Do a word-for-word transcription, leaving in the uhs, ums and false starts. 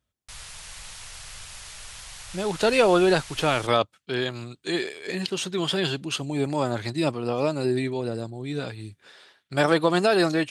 Me gustaría volver a escuchar rap. Em, eh, en estos últimos años se puso muy de moda en Argentina, pero la verdad no le di bola a la movida y me recomendaron, de